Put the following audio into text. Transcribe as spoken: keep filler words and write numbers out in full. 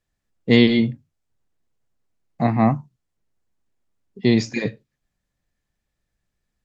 Y, ajá, este,